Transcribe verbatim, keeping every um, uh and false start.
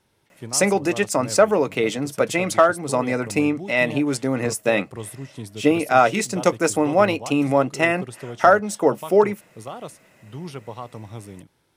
Single digits on several occasions, but James Harden was on the other team, and he was doing his thing. J uh, Houston took this one one eighteen to one ten. Harden scored forty.